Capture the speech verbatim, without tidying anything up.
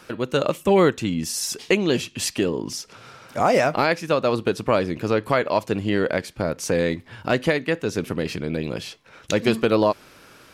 With the authorities' English skills. Oh, yeah. I actually thought that was a bit surprising because I quite often hear expats saying, I can't get this information in English. Like, there's been a lot